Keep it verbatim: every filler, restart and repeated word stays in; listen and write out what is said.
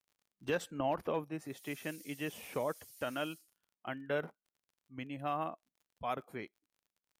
Just north of this station is a short tunnel under Minnehaha Parkway.